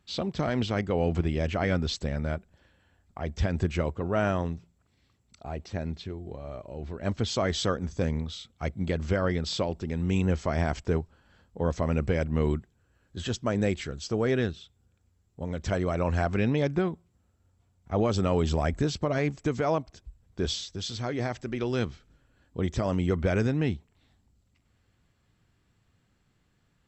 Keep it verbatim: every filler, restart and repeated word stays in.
Sometimes I go over the edge. I understand that. I tend to joke around. I tend to uh, overemphasize certain things. I can get very insulting and mean if I have to, or if I'm in a bad mood. It's just my nature. It's the way it is. Well, I'm going to tell you I don't have it in me. I do. I wasn't always like this, but I've developed this. This is how you have to be to live. What are you telling me? You're better than me.